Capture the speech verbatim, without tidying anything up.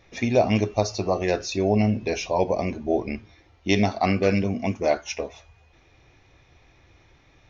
Viele angepasste Variationen der Schraube angeboten, je nach Anwendung und Werkstoff.